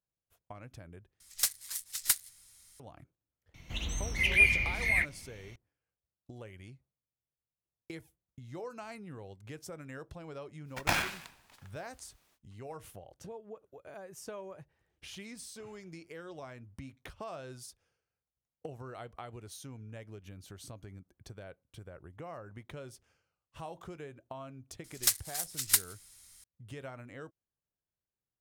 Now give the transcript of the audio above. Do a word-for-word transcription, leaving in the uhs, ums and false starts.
unattended. Line. Oh, which I want to say, lady, if your nine-year-old gets on an airplane without you noticing, that's your fault. Well, what, uh, so she's suing the airline because over, I, I would assume, negligence or something to that to that regard. Because how could an unticketed passenger get on an airplane